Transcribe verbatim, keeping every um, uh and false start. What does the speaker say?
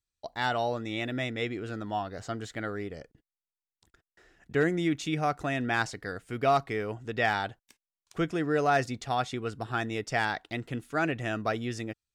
at all in the anime. Maybe it was in the manga, so I'm just going to read it. During the Uchiha clan massacre, Fugaku, the dad, quickly realized Itachi was behind the attack and confronted him by using a